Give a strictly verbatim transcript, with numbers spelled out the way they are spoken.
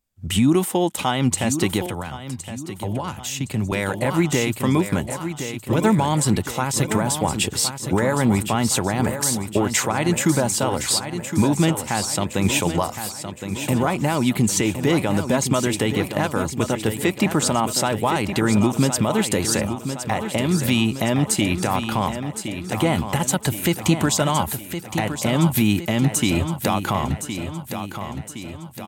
Beautiful, time-tested gift around. A watch she can wear every day for movement. Whether mom's into classic dress watches, rare and refined ceramics, or tried-and-true bestsellers, Movement has something she'll love. And right now, you can save big on the best Mother's Day gift ever with up to fifty percent off site-wide during Movement's Mother's Day sale at M V M T dot com. Again, that's up to fifty percent off at M V M T dot com.